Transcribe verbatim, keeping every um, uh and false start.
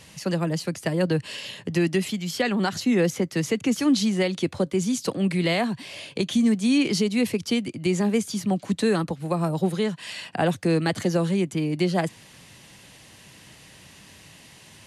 Sur des relations extérieures de, de, de fiducial, on a reçu cette, cette question de Gisèle qui est prothésiste ongulaire et qui nous dit « J'ai dû effectuer des investissements coûteux hein, pour pouvoir rouvrir alors que ma trésorerie était déjà